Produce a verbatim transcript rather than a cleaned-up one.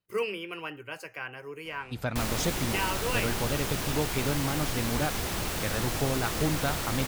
y Fernando séptimo, pero el poder efectivo quedó en manos de Murat, que redujo la Junta a medio